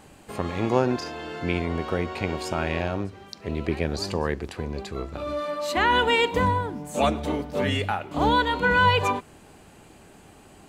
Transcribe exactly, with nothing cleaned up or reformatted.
From England, meeting the great king of Siam, and you begin a story between the two of them. Shall we dance? One, two, three, and on a bright